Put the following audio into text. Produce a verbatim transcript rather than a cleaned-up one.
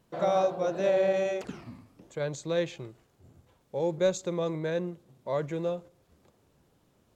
Kalpade. Translation. O best among men, Arjuna,